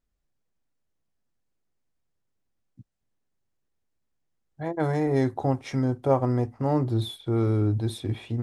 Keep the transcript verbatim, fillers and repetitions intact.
Ouais, ouais, quand tu me parles maintenant de ce, de ce film